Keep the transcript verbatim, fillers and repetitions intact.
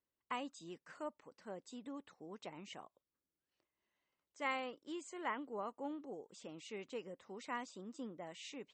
埃及科普特基督徒斩首。在伊斯兰国公布显示这个屠杀行径的视频